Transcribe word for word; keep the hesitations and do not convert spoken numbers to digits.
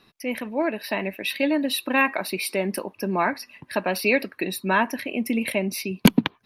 Tegenwoordig zijn er verschillende spraakassistenten op de markt, gebaseerd op kunstmatige intelligentie.